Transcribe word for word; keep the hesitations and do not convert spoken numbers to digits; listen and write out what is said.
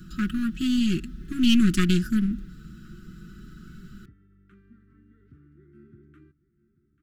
ขอโทษพี่พรุ่งนี้หนูจะดีขึ้น